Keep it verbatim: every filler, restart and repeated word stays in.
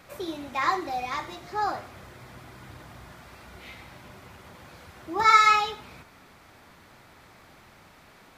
Seen down the rabbit hole. Why?